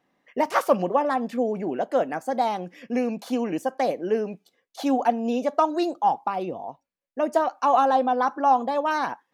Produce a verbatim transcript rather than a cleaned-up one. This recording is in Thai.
และถ้าสมมุติว่ารันทรูอยู่แล้วเกิดนักแสดงลืมคิวหรือสเตจลืมคิวอันนี้จะต้องวิ่งออกไปเหรอเราจะเอาอะไรมารับรองได้ว่า